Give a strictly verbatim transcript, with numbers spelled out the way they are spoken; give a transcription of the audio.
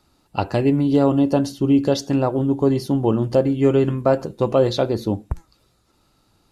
Akademia honetan zuri ikasten lagunduko dizun boluntariororen bat topa dezakezu.